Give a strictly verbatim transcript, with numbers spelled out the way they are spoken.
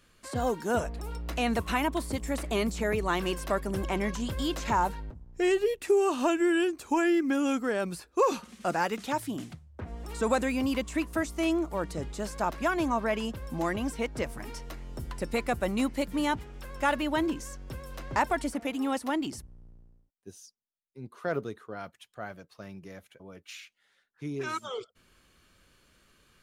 So good. And the pineapple citrus and cherry limeade sparkling energy each have eighty to one hundred twenty milligrams whew, of added caffeine. So whether you need a treat first thing or to just stop yawning already, mornings hit different. To pick up a new pick-me-up, gotta be Wendy's. At participating U S Wendy's. This incredibly corrupt private plane gift, which he is...